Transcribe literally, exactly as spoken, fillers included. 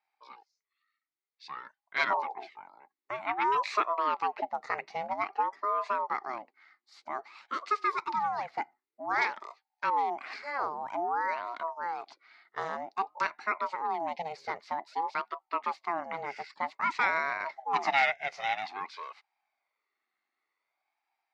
So, anything was fine. I mean, that's something I think people kind of came to that conclusion, but, like, still, it just doesn't, it doesn't really fit. Why? I mean, how and why and what? Um, and that part doesn't really make any sense, so it seems like they're just throwing in there just because, well, it's an, it's an eighties weird stuff.